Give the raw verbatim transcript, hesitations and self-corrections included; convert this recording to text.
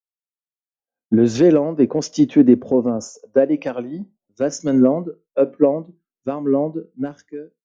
Le Svealand est constitué des provinces Dalecarlie, Västmanland, Uppland, Värmland, Närke